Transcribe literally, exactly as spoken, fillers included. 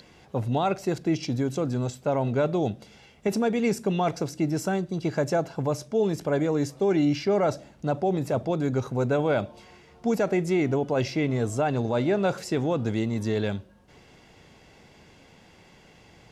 в Марксе в тысяча девятьсот девяносто втором году. Этим обелиском марксовские десантники хотят восполнить пробелы истории и еще раз напомнить о подвигах вэ дэ вэ. Путь от идеи до воплощения занял военных всего две недели.